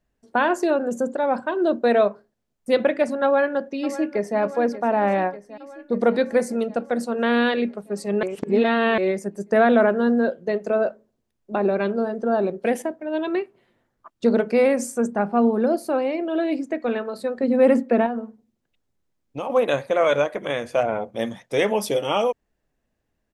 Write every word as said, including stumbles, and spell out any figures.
espacio donde estás trabajando, pero siempre que es una buena noticia y que sea pues para tu propio crecimiento personal y profesional, eh, se te esté valorando en- dentro, valorando dentro de la empresa, perdóname, yo creo que es, está fabuloso, ¿eh? No lo dijiste con la emoción que yo hubiera esperado. No, bueno, es que la verdad que me, o sea, me, me estoy emocionado